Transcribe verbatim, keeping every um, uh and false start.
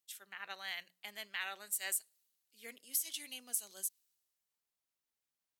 for Madeline. And then Madeline says, Your, you said your name was Elizabeth.